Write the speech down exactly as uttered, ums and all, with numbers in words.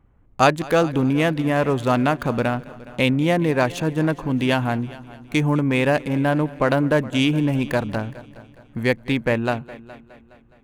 ਅੱਜ ਕੱਲ੍ਹ ਦੁਨੀਆ ਦੀਆਂ ਰੋਜ਼ਾਨਾ ਖ਼ਬਰਾਂ ਇੰਨੀਆਂ ਨਿਰਾਸ਼ਾਜਨਕ ਹੁੰਦੀਆਂ ਹਨ ਕਿ ਹੁਣ ਮੇਰਾ ਇਹਨਾਂ ਨੂੰ ਪੜ੍ਹਨ ਦਾ ਜੀਅ ਹੀ ਨਹੀਂ ਕਰਦਾ। ਵਿਅਕਤੀ ਪਹਿਲਾ